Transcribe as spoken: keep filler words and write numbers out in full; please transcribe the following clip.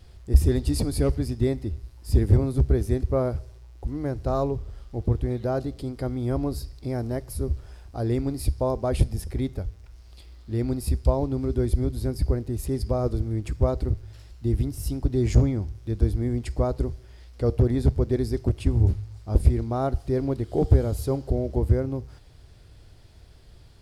Excelentíssimo senhor presidente, servimos o presente para cumprimentá-lo, uma oportunidade que encaminhamos em anexo à Lei Municipal abaixo descrita. Lei Municipal número dois mil duzentos e quarenta e seis barra dois mil e vinte e quatro, de vinte e cinco de junho de dois mil e vinte e quatro, que autoriza o Poder Executivo a firmar termo de cooperação com o Governo